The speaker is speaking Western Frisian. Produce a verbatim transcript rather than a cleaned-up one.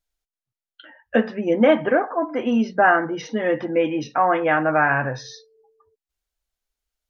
It wie net druk op de iisbaan dy sneontemiddei ein jannewaris.